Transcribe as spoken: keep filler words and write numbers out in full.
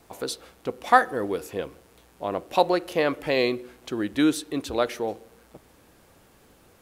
office to partner with him on a public campaign to reduce intellectual